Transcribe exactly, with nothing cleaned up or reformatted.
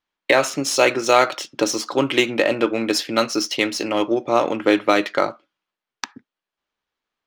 Erstens sei gesagt, dass es grundlegende Änderungen des Finanzsystems in Europa und weltweit gab.